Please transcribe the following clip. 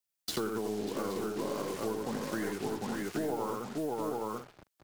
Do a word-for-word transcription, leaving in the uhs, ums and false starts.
circle of uh, four point three to four point four,